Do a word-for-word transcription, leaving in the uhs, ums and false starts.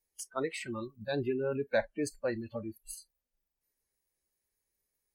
connectional than generally practiced by Methodists.